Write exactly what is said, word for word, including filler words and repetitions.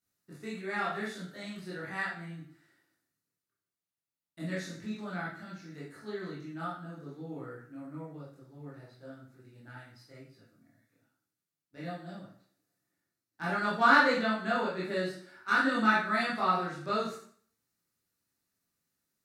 to figure out there's some things that are happening, and there's some people in our country that clearly do not know the Lord, nor know what the Lord has done for the United States of America. They don't know it. I don't know why they don't know it, because I know my grandfathers both